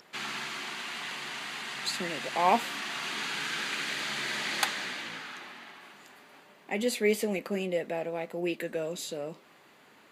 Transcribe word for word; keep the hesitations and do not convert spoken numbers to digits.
Turn it off. I just recently cleaned it about like a week ago, so